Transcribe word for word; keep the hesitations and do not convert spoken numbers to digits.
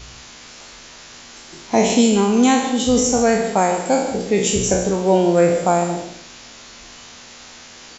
Афина, у меня отключился Wi-Fi. Как подключиться к другому Wi-Fi?